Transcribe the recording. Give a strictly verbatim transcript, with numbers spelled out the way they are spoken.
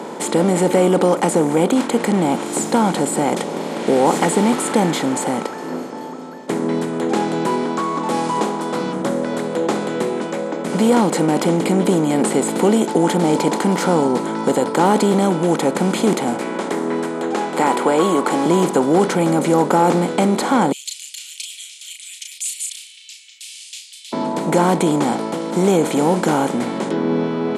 system is available as a ready-to-connect starter set or as an extension set. The ultimate in convenience is fully automated control with a Gardena water computer. That way you can leave the watering of your garden entirely. Gardena, live your garden.